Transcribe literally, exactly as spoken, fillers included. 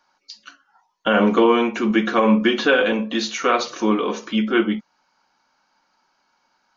I'm going to become bitter and distrustful of people because